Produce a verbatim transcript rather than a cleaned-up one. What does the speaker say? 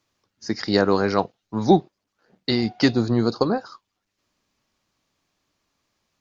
s'écria le régent, vous! et qu'est devenue votre mère?